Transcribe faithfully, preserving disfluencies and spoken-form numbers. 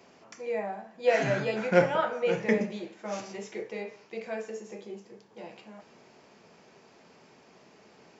ya ya ya ya you cannot make the leap from descriptive because this is the case too ya you cannot